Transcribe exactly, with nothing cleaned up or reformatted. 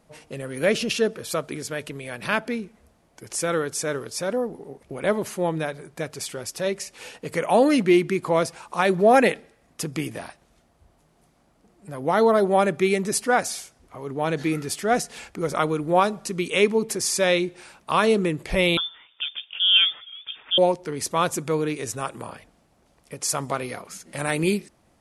in a relationship, if something is making me unhappy, et cetera, et cetera, et cetera, whatever form that, that distress takes, it could only be because I want it to be that. Now, why would I want to be in distress? I would want to be in distress because I would want to be able to say, I am in pain. The responsibility is not mine. It's somebody else. And I need